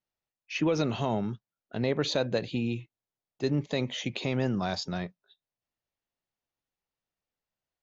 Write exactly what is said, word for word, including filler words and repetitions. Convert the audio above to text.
She wasn't home. A neighbor said that he didn't think she came in last night.